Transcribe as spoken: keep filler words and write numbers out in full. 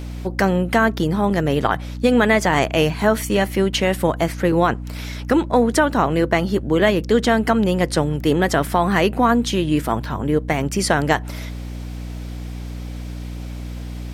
更加健康嘅未來，英文咧就係 A Healthier Future for Everyone。咁澳洲糖尿病協會咧，亦都將今年嘅重點咧就放喺關注預防糖尿病之上嘅。